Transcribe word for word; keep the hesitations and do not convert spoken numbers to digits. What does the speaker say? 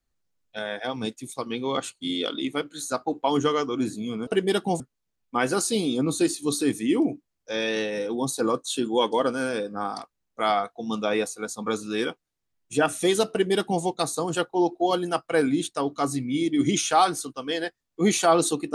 É, realmente o Flamengo, eu acho que ali vai precisar poupar um jogadorzinho, né? Primeira conversa. Mas assim, eu não sei se você viu, é, o Ancelotti chegou agora, né, para comandar aí a seleção brasileira. Já fez a primeira convocação, já colocou ali na pré-lista o Casimiro e o Richarlison também, né? O Richarlison que